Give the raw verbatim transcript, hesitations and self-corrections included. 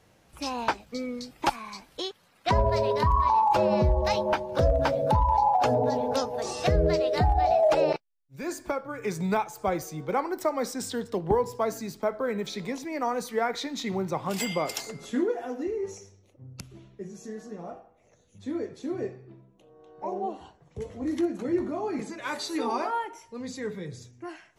せんぱい頑張れ頑張れ先輩頑張れ頑張れ頑張れ頑張れ頑張れ。 This pepper is not spicy, but I'm gonna tell my sister it's the world's spiciest pepper, and if she gives me an honest reaction, she wins a hundred bucks. Chew it at least. Is it seriously hot? Chew it, chew it. Oh, what, what are you doing? Where are you going? Is it actually so hot? hot? Let me see your face.